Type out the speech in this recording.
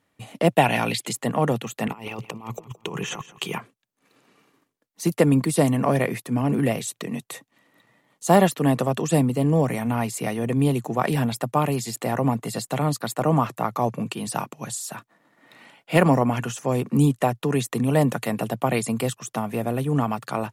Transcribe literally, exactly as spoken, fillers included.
epärealististen odotusten aiheuttamaa kulttuurishokkia. Sittemmin kyseinen oireyhtymä on yleistynyt. Sairastuneet ovat useimmiten nuoria naisia, joiden mielikuva ihanasta Pariisista ja romanttisesta Ranskasta romahtaa kaupunkiin saapuessa. Hermoromahdus voi niittää turistin jo lentokentältä Pariisin keskustaan vievällä junamatkalla